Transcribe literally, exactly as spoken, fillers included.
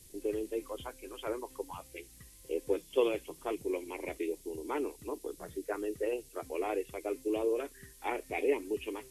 Simplemente hay cosas que no sabemos cómo hacen eh, pues todos estos cálculos más rápidos que un humano, ¿no? Pues básicamente es extrapolar esa calculadora a tareas mucho más